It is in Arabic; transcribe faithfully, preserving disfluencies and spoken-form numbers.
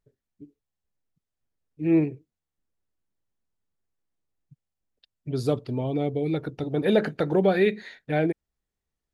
امم بالظبط، ما هو انا بقول لك التج... بنقل لك التجربه ايه يعني.